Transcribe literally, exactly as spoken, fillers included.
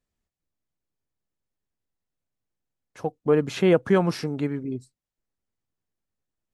Çok böyle bir şey yapıyormuşsun gibi bir his.